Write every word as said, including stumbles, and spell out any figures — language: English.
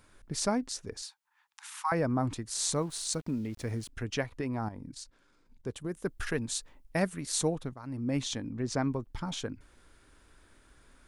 Besides this, the fire mounted so suddenly to his projecting eyes that with the prince every sort of animation resembled passion.